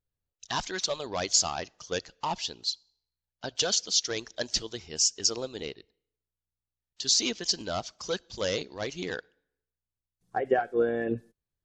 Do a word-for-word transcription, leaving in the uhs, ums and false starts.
After it's on the right side, click Options. Adjust the strength until the hiss is eliminated. To see if it's enough, click play right here. Hi, Jacqueline.